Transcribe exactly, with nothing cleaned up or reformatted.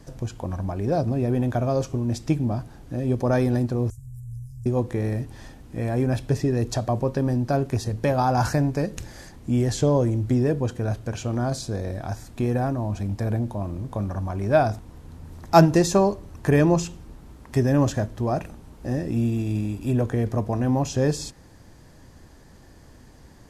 pues con normalidad, ¿no? Ya vienen cargados con un estigma. ¿eh? Yo por ahí en la introducción digo que eh, hay una especie de chapapote mental que se pega a la gente y eso impide pues que las personas eh, adquieran o se integren con, con normalidad. Ante eso creemos que tenemos que actuar, ¿eh? y, y lo que proponemos es